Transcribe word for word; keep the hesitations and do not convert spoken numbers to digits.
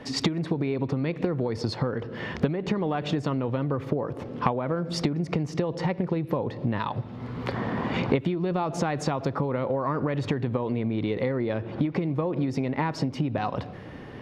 Students will be able to make their voices heard. The midterm election is on November fourth. However, students can still technically vote now. If you live outside South Dakota or aren't registered to vote in the immediate area, you can vote using an absentee ballot.